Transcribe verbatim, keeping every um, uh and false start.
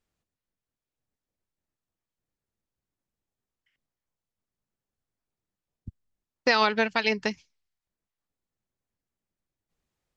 Te va a volver valiente.